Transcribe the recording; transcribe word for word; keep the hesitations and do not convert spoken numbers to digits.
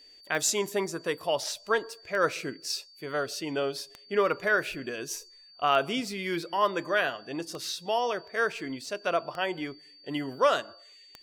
I've seen things that they call sprint parachutes, if you've ever seen those. You know what a parachute is. Uh, these you use on the ground, and it's a smaller parachute, and you set that up behind you, and you run.